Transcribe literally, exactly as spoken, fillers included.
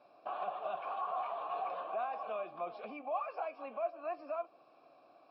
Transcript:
That's not his mugshot. He was actually busted. This is up.